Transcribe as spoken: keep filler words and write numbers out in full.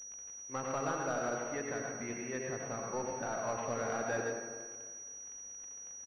مثلا بررسی تطبیقی تصوف در آثار ادبی